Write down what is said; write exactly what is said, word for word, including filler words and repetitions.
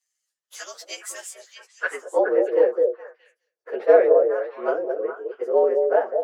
cannot be excessive. That is always good. Contrariwise, melancholy is always bad.